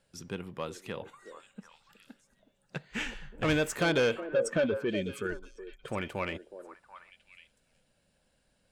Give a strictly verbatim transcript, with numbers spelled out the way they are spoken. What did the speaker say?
is a bit of a buzzkill. I mean, that's kind of that's kind of fitting for twenty twenty.